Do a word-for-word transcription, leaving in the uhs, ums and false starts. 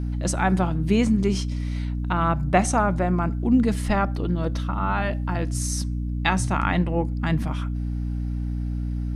Es ist einfach wesentlich äh, besser, wenn man ungefärbt und neutral als erster Eindruck einfach